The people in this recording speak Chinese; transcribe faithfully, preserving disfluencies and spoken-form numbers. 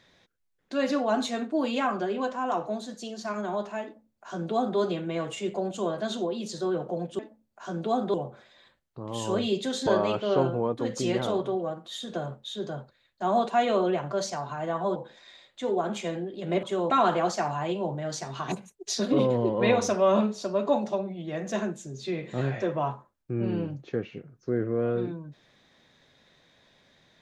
对，就完全不一样的，因为她老公是经商，然后她很多很多年没有去工作了，但是我一直都有工作，很多很多，所哦，以就是那哇，生个对活都不一节奏都样。完，是的，是的。然后她有两个小孩，然后就完全也没就办法聊小孩，因为我没有小孩，所嗯以没有什嗯，么什么共同语言这样子去，对哎，吧？嗯，嗯确实，所以说。嗯。